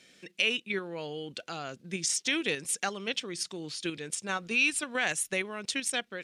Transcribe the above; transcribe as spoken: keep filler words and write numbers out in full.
eight-year-old, uh, these students, elementary school students. Now, these arrests, they were on two separate